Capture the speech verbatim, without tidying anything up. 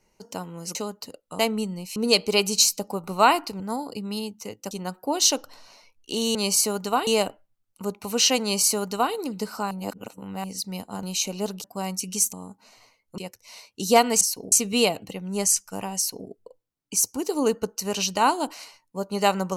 там счет витаминный. У меня периодически такое бывает, но имеет такие на кошек и эс о два. И вот повышение эс о два, не вдыхание в организме, а еще аллергия, такой антигистаминный эффект. И я на себе прям несколько раз испытывала и подтверждала. Вот недавно был